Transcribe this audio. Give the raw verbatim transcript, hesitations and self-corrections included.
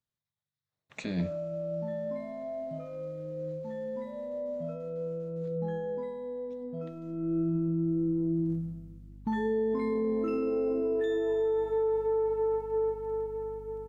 ¿Qué?